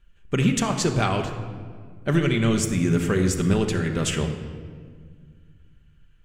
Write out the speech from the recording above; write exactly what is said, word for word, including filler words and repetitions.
But he talks about, everybody knows the, the phrase, the military-industrial